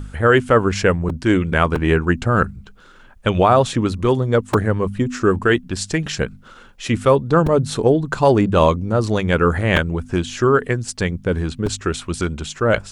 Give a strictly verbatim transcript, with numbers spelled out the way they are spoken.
Harry Feversham would do now that he had returned. And while she was building up for him a future of great distinction, she felt Dermot's old collie dog nuzzling at her hand with his sure instinct that his mistress was in distress.